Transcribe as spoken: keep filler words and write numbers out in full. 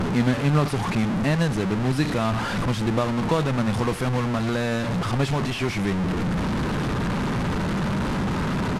אם, אם לא צוחקים, אין את זה. במוזיקה, כמו שדיברנו קודם, אני יכול להופיע מול מלא חמש מאות איש יושבים.